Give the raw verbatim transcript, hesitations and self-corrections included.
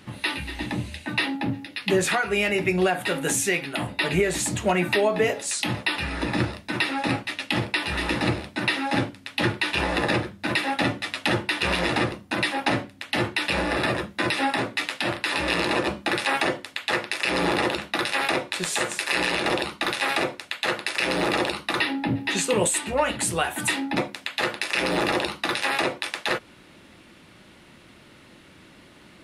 There's hardly anything left of the signal, but here's twenty-four bits. Just, just little sprinks left.